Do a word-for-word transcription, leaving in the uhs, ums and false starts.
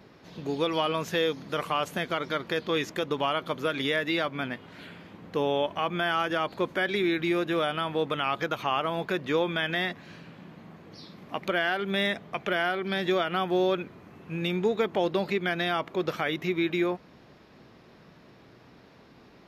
Google वालों से दरख्वास्तें कर करके तो इसका दोबारा कब्ज़ा लिया है जी अब मैंने। तो अब मैं आज आपको पहली वीडियो जो है ना वो बना के दिखा रहा हूँ कि जो मैंने अप्रैल में अप्रैल में जो है ना वो नींबू के पौधों की मैंने आपको दिखाई थी वीडियो।